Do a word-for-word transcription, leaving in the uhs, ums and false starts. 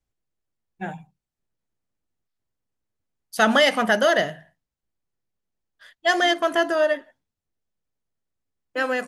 Ah. Sua mãe é contadora? Minha mãe é contadora. Minha mãe é